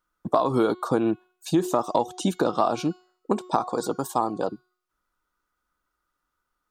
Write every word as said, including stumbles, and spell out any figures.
Auf Bauhöhe können vielfach auch Tiefgaragen und Parkhäuser befahren werden.